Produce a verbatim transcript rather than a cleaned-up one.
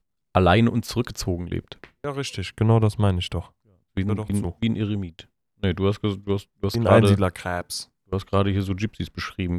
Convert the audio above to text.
alleine und zurückgezogen lebt. Ja, richtig. Genau das meine ich doch. Wie ein, doch wie, so. wie ein Eremit. Nee, du hast, du hast, du hast gerade... Einsiedlerkrebs. Du hast gerade hier so Gypsies beschrieben.